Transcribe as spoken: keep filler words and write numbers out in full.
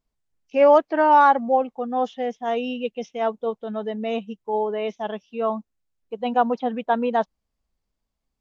¿Qué otro árbol conoces ahí que sea autóctono de México o de esa región, que tenga muchas vitaminas?